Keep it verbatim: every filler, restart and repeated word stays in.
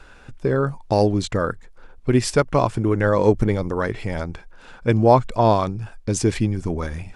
There, all was dark, but he stepped off into a narrow opening on the right hand, and walked on as if he knew the way.